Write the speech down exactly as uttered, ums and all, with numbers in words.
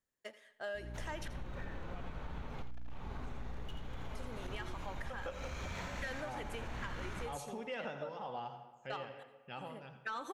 呃，开场就是你一定要好好看，真的很精彩的一些情节，铺垫很多，好吧？可以。然后呢？然后